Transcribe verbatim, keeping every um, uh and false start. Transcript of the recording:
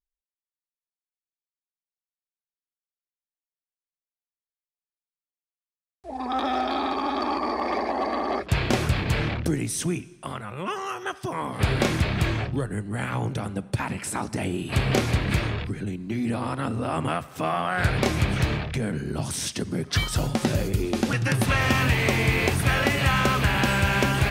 Pretty sweet on a llama farm, running round on the paddocks all day. Really neat on a llama farm, get lost and make jokes all day. With the smelly, smelly llama.